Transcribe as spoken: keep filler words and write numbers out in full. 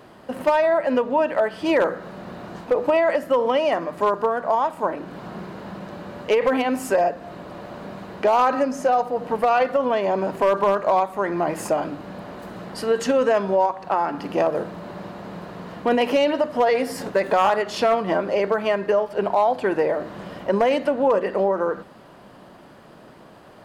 The fire and the wood are here, but where is the lamb for a burnt offering?" Abraham said, "God himself will provide the lamb for a burnt offering, my son." So the two of them walked on together. When they came to the place that God had shown him, Abraham built an altar there and laid the wood in order.